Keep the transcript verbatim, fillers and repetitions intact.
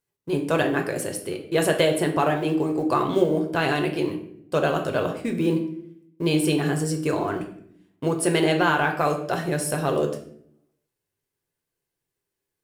niin todennäköisesti, ja sä teet sen paremmin kuin kukaan muu, tai ainakin todella todella hyvin, niin siinähän se sitten jo on. Mutta se menee väärää kautta, jos sä haluat